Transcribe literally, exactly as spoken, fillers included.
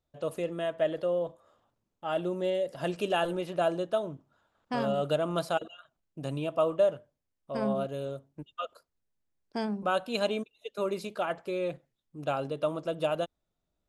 तो फिर मैं पहले तो आलू में हल्की लाल मिर्च डाल देता हूँ, हाँ। अ, गरम मसाला, धनिया पाउडर हाँ। और नमक। हाँ। बाकी हरी मिर्च थोड़ी सी काट के डाल देता हूँ, मतलब ज़्यादा